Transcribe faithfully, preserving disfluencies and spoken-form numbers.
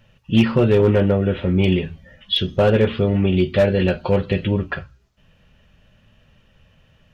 Hijo de una noble familia, su padre fue un militar de la corte turca.